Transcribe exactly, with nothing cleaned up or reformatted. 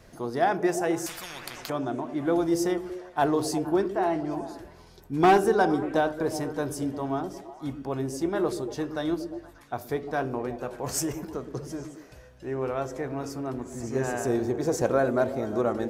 Entonces ya empieza ahí, ¿qué onda, no? Y luego dice, a los cincuenta años, más de la mitad presentan síntomas y por encima de los ochenta años afecta al noventa por ciento. Entonces, digo, la verdad es que no es una noticia. Sí, se, se empieza a cerrar el margen duramente.